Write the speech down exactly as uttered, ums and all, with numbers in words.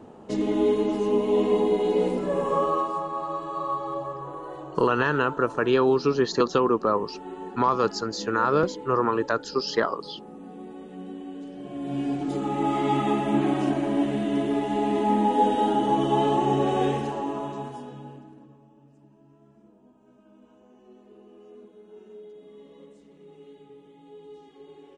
La nena preferia usos i estils europeus, modes sancionades, normalitats socials.